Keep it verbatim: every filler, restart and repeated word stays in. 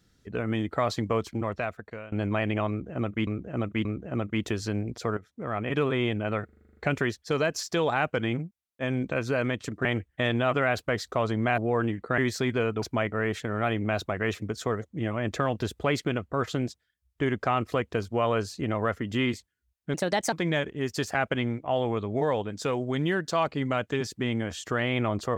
I mean, crossing boats from North Africa and then landing on Emma Emma Emma beaches and sort of around Italy and other countries. So that's still happening. And as I mentioned, Ukraine and other aspects causing mass war in Ukraine, previously the, the migration, or not even mass migration, but sort of, you know, internal displacement of persons due to conflict, as well as, you know, refugees. And so that's something that is just happening all over the world. And so when you're talking about this being a strain on sort